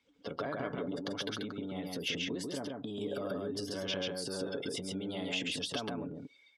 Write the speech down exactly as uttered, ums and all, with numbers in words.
Другая проблема в том, что клип меняется очень быстро и э, люди заражаются этими меняющимися штаммами.